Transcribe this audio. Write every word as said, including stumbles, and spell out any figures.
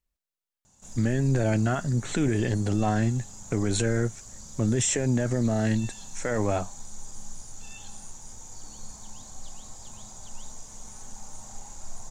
Men that are not included in the line, the reserve, militia never mind, farewell.